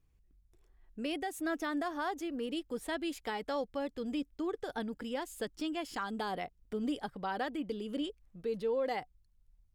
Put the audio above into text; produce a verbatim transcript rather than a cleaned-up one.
में दस्सना चांह्दा हा जे मेरी कुसै बी शिकायता उप्पर तुं'दी तुर्त अनुक्रिया सच्चें गै शानदार ऐ। तुं'दी अखबारा दी डलीवरी बेजोड़ ऐ।